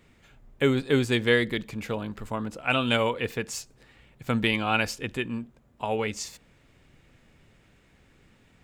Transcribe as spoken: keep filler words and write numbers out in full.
It was it was a very good controlling performance. I don't know if it's, if I'm being honest, it didn't always